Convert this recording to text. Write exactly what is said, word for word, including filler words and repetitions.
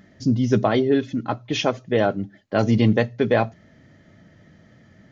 müssen diese Beihilfen abgeschafft werden, da sie den Wettbewerb